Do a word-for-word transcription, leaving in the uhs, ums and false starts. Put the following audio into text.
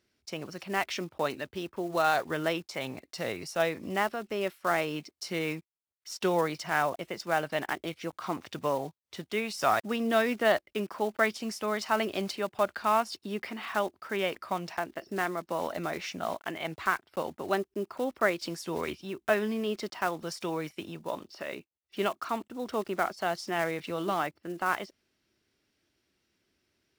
It was a connection point that people were relating to. So never be afraid to storytell if it's relevant and if you're comfortable to do so. We know that incorporating storytelling into your podcast, you can help create content that's memorable, emotional, and impactful. But when incorporating stories, you only need to tell the stories that you want to. If you're not comfortable talking about a certain area of your life, then that is